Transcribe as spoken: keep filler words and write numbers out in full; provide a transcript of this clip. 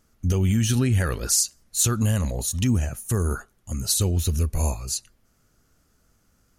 Though usually hairless, certain animals do have fur on the soles of their paws.